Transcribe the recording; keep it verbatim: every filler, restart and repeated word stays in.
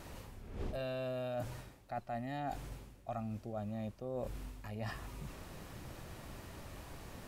eh, katanya orang tuanya itu ayah.